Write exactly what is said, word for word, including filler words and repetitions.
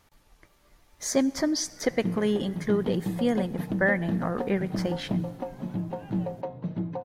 Symptoms typically include a feeling of burning or irritation.